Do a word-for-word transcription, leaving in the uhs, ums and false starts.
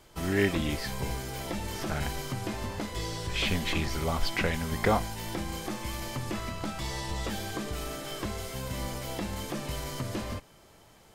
really useful. So, I assume she's the last trainer we got.